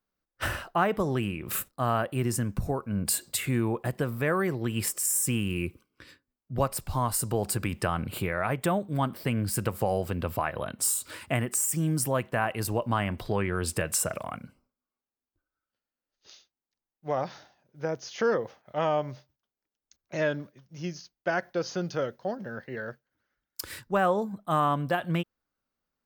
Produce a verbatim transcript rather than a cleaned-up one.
I believe uh, it is important to, at the very least, see what's possible to be done here. I don't want things to devolve into violence, and it seems like that is what my employer is dead set on. Well, that's true. Um, and he's backed us into a corner here. Well, um, that may